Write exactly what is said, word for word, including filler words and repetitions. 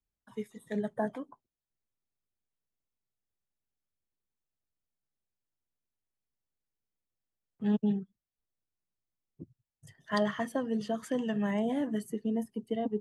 خفيف في السله بتاعته. مم. على حسب الشخص اللي معايا، بس في ناس كتيرة